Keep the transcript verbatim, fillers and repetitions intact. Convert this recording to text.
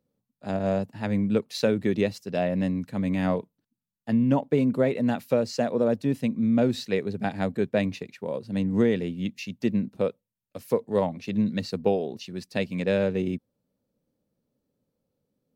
uh, having looked so good yesterday and then coming out and not being great in that first set, although I do think mostly it was about how good Bencic was. I mean, really, you, she didn't put a foot wrong. She didn't miss a ball. She was taking it early.